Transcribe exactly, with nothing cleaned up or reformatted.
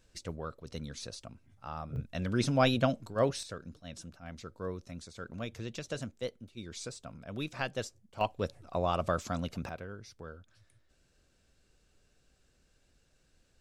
to work within your system. Um, and the reason why you don't grow certain plants sometimes or grow things a certain way, because it just doesn't fit into your system. And we've had this talk with a lot of our friendly competitors where